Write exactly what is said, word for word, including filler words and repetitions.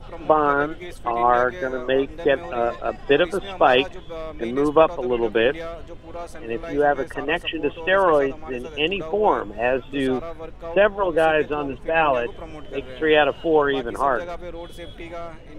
bonds are going to make get a, a bit of a spike and move up a little bit. And if you have a connection to steroids in any form, as do several guys on this ballot, makes three out of four even harder.